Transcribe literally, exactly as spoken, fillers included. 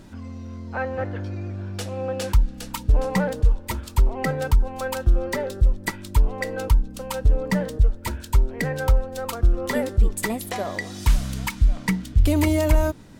Let's go. Give me your love,